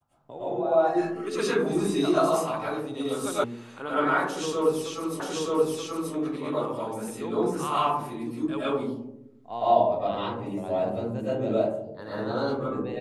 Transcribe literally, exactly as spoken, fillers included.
هو مش عشان الفلوس هي اصعب حاجه في الدنيا، خصوصا انا معاك في الشورتس في الشورتس في الشورتس في الشورتس ممكن تجيب ارقام، بس اللونج صعب في اليوتيوب قوي. اه طبعا عندي فيديوهات بس ده دلوقتي يعني انا انا بالنسبه